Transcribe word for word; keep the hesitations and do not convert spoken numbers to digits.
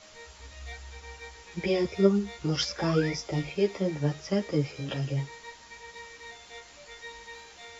Биатлон мужская эстафета двадцатое февраля.